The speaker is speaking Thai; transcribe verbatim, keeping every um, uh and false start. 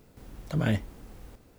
ทำไม